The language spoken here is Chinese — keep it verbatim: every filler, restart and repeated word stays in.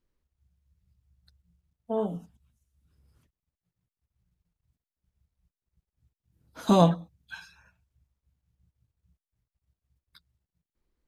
哦，哼，